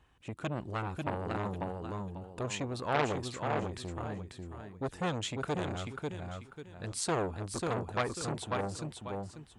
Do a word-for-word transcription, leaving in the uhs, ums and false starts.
She couldn't laugh all alone, all alone, though she was always trying to. With him she could have, and so had become quite sensible.